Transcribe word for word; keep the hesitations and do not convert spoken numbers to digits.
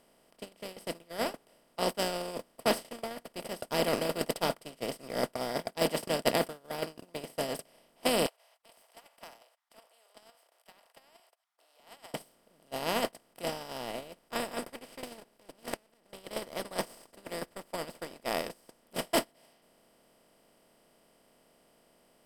D Js in Europe, although, question mark, because I don't know who the top D Js in Europe are. I just know that everyone around me says, hey, it's that guy. Don't you love that guy? Yes, that guy. I, I'm pretty sure you, you need it unless Scooter performs for you guys.